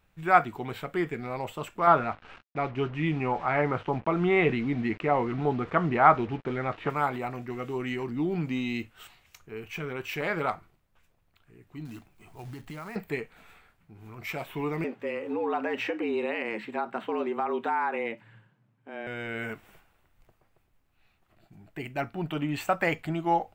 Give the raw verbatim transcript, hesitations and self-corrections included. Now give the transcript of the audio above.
come sapete, nella nostra squadra, da Jorginho a Emerson Palmieri, quindi è chiaro che il mondo è cambiato, tutte le nazionali hanno giocatori oriundi, eccetera eccetera, e quindi obiettivamente non c'è assolutamente nulla da eccepire, si tratta solo di valutare eh, dal punto di vista tecnico